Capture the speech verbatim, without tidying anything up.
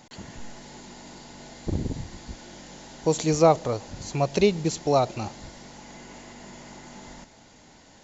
послезавтра смотреть бесплатно